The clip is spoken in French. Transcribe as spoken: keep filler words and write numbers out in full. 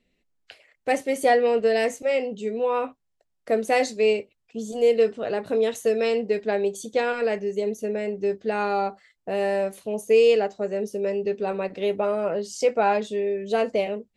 Pas spécialement de la semaine, du mois. Comme ça, je vais cuisiner le, la première semaine de plats mexicains, la deuxième semaine de plats euh, français, la troisième semaine de plats maghrébins. Je sais pas, je, j'alterne.